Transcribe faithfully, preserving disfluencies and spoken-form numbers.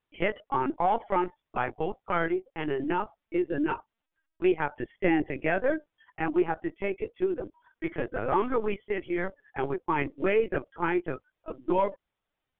hit on all fronts by both parties, and enough is enough. We have to stand together, and we have to take it to them, because the longer we sit here and we find ways of trying to absorb